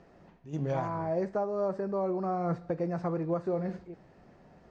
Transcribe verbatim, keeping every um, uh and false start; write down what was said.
Dime algo. Ah, he estado haciendo algunas pequeñas averiguaciones.